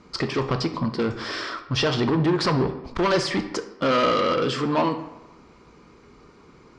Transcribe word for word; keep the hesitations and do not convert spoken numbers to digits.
Ce qui est toujours pratique quand euh, on cherche des groupes du Luxembourg. Pour la suite, euh, je vous demande